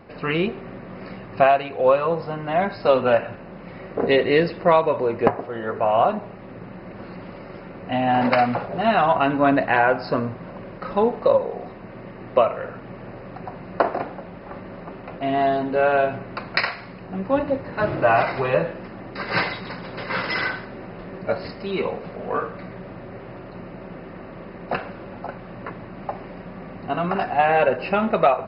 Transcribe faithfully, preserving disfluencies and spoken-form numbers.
Three fatty oils in there, so that it is probably good for your bod. And um, now I'm going to add some cocoa butter. And uh, I'm going to cut that with a steel fork. And I'm going to add a chunk about